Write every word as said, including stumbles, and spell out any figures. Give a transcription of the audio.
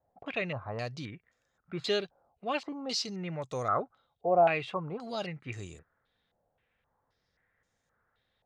फोथायनो हाया दि बिसोर वाशिं मेसिननि मटराव अराय समनि वारेन्टि होयो।